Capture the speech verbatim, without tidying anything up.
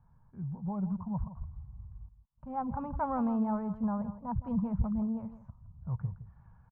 Hvor er det, du kommer fra? Okay, I'm coming from Romania originally. I've been here for many years. Okay.